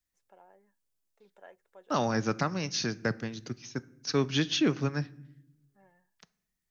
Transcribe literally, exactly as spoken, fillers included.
praia. Tem praia que tu pode... Não, exatamente. Depende do que ser seu objetivo, né?